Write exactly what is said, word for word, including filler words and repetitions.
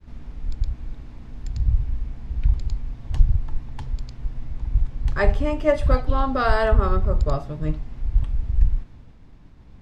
I can't catch Pokemon, but I don't have my Pokeballs with me.